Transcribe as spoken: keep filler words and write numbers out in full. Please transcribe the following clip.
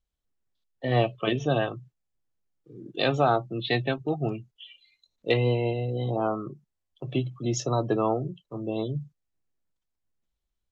É, pois é. Exato, não tinha tempo ruim. É, o Pique Polícia Ladrão também.